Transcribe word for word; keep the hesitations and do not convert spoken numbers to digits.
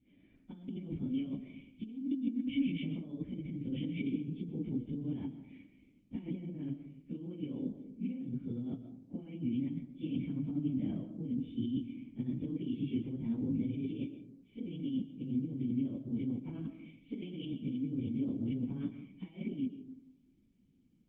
好，听众朋友，今天开始时候看看走山时间几乎不多了。大家呢，如果有任何关于呢健康方面的问题，呃，都可以继续拨打我们的热线四零零零六零六五六八四零零零六零六五六八，还可以。